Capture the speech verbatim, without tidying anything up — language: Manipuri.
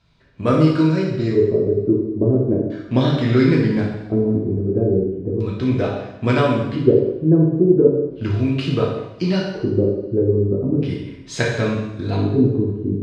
ꯃꯃꯤ ꯀꯨꯝꯍꯩ ꯗꯦꯑꯣꯄꯥꯗꯁꯨ ꯃꯍꯥꯛꯅ ꯃꯍꯥꯛꯀꯤ ꯂꯣꯏꯅꯕꯤꯅ ꯑꯉꯥꯡ ꯑꯣꯏꯔꯤꯕꯗ ꯂꯩꯈꯤꯗꯕ ꯃꯇꯨꯡꯗ ꯃꯅꯥꯎꯅꯨꯄꯤꯒ ꯅꯝꯐꯨꯗ ꯂꯨꯍꯣꯡꯈꯤꯕ ꯏꯅꯥꯛ ꯈꯨꯟꯕ ꯂꯂꯣꯟꯕ ꯑꯃꯒꯤ ꯁꯛꯇꯝ ꯂꯥꯡꯗꯨꯅ ꯀꯨꯝꯈꯤ꯫